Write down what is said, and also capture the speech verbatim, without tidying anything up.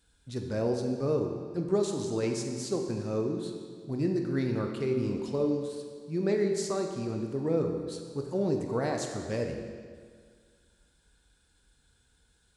Jebels and bow, and Brussels lace and silken hose, when in the green Arcadian close, you married Psyche under the rose, with only the grass for bedding.